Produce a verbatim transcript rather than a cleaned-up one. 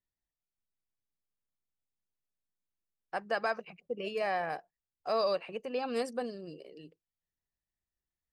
ابدا بقى بالحاجات اللي هي اه اه الحاجات اللي هي مناسبه لل-